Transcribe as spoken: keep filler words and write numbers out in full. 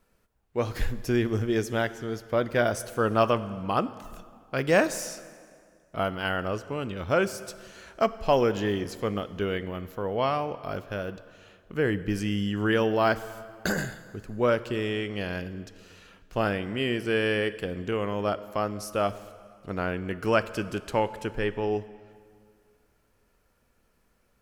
Welcome to the Oblivious Maximus podcast for another month, I guess. I'm Aaron Osborne, your host. Apologies for not doing one for a while. I've had a very busy real life with working and playing music and doing all that fun stuff, and I neglected to talk to people.